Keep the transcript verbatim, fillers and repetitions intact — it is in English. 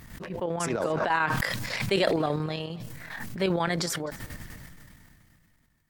People want to go back. They get lonely. They want to just work.